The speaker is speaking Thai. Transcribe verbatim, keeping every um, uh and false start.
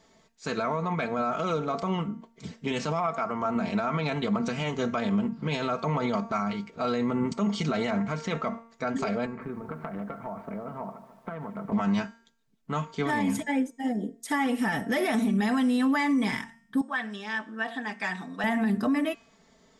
เสร็จแล้วก็ต้องแบ่งเวลาเออเราต้องอยู่ในสภาพอากาศประมาณไหนนะไม่งั้นเดี๋ยวมันจะแห้งเกินไปมันไม่งั้นเราต้องมาหยอดตาอีกอะไรมันต้องคิดหลายอย่างถ้าเทียบกับการใส่แว่นคือมันก็ใส่แล้วก็ถอดใส่แล้วก็ถอดได้หมดอะประมาณเนี้ยเนาะคิดว่าใช่อย่างนั้นใช่ใช่ใช่ค่ะแล้วอย่างเห็นไหมวันนี้แว่นเนี่ยทุกวันเนี้ยวิวัฒนาการของแว่นมันก็ไม่ได้